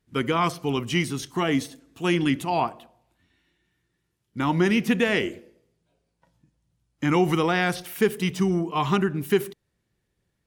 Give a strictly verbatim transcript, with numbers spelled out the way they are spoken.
the gospel of Jesus Christ plainly taught. Now, many today, and over the last fifty to one hundred fifty